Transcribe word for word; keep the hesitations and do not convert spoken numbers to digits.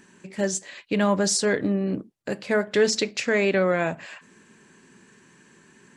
because, you know, of a certain a characteristic trait or a